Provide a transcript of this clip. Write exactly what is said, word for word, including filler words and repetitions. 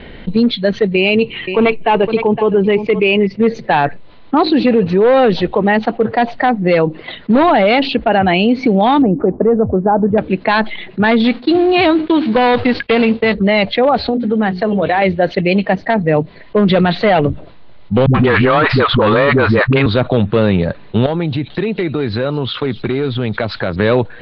vinte da C B N, conectado aqui com todas as C B Ns do estado. Nosso giro de hoje começa por Cascavel. No oeste paranaense, um homem foi preso acusado de aplicar mais de quinhentos golpes pela internet. É o assunto do Marcelo Moraes, da C B N Cascavel. Bom dia, Marcelo. Bom dia, Joyce, seus colegas e a quem nos acompanha. Um homem de trinta e dois anos foi preso em Cascavel